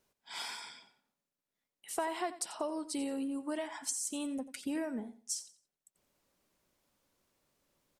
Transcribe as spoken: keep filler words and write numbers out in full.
If I had told you, you wouldn't have seen the pyramids.